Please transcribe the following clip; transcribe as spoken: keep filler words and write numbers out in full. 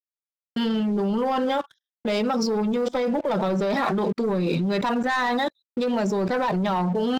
Ừm, đúng luôn nhá. Đấy, mặc dù như Facebook là có giới hạn độ tuổi người tham gia nhá, nhưng mà rồi các bạn nhỏ cũng